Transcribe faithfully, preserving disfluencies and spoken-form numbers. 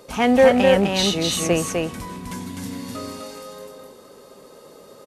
Tender, Tender and, and juicy. juicy.